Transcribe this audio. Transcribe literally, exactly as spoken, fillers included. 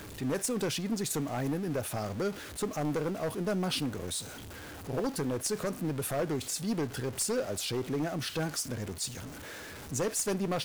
Die Netze unterschieden sich zum einen in der Farbe, zum anderen auch in der Maschengröße. Rote Netze konnten den Befall durch Zwiebeltripse als Schädlinge am stärksten reduzieren. Selbst wenn die